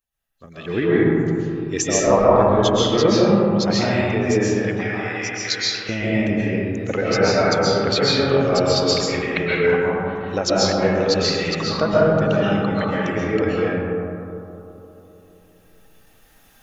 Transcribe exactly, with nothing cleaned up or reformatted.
donde yo vivo. Y estaba trabajando como supervisor, los agentes, el tema de servicios al cliente, de revisar la supervisión, todas las cosas que tienen que ver con las cuentas de los clientes como tal. No tiene ningún inconveniente que no puede ver.